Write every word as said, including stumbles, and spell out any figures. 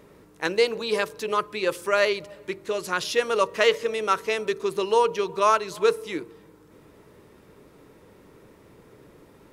And then we have to not be afraid because Hashem Elokeichem imachem, because the Lord your God is with you.